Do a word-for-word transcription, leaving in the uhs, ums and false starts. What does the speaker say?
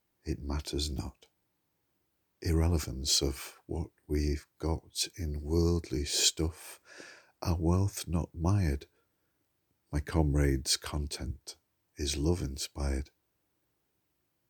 it matters not. Irrelevance of what we've got in worldly stuff, our wealth not mired, my comrade's content is love inspired.